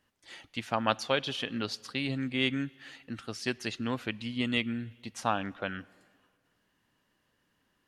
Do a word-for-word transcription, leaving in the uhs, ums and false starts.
Die pharmazeutische Industrie hingegen interessiert sich nur für diejenigen, die zahlen können.